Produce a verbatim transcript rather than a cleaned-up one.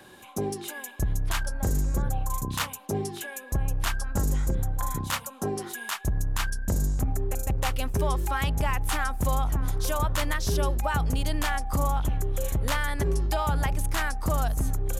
I ain't got time for show up and I show out, need an encore. Line at the door like it's Concourse.